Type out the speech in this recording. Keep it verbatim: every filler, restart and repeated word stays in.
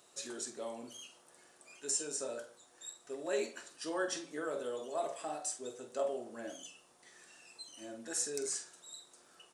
years ago. This is a, the late Georgian era. There are a lot of pots with a double rim. And this is